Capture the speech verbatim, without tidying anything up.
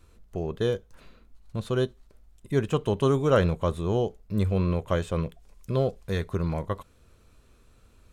方で、まあ、それよりちょっと劣るぐらいの数を日本の会社の、の、えー、車が